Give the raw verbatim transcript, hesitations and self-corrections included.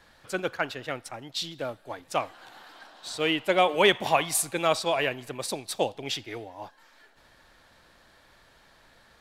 真的看起来像残疾的拐杖，所以这个我也不好意思跟他说，哎呀，你怎么送错东西给我啊？